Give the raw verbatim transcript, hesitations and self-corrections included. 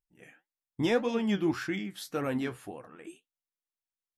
Не было ни души в стороне Форлей.